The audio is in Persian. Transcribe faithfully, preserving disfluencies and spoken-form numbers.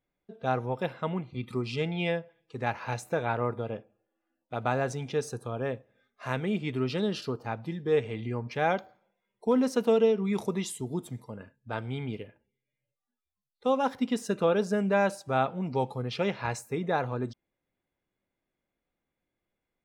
در واقع همون هیدروژنیه که در هسته قرار داره و بعد از اینکه ستاره همه هیدروژنش رو تبدیل به هلیوم کرد، کل ستاره روی خودش سقوط میکنه و میمیره. تا وقتی که ستاره زنده است و اون واکنش‌های هسته‌ای در حال